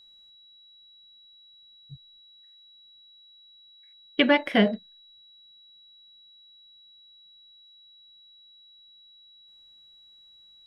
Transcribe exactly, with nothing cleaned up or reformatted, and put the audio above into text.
Que bacana.